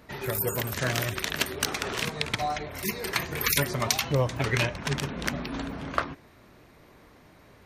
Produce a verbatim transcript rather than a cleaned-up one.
Try to up on the train. Thanks so much. You're welcome. Have a good night.